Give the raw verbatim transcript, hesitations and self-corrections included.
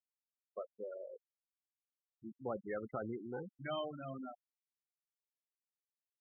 But, uh, what, do you ever try meeting them? No, no, no.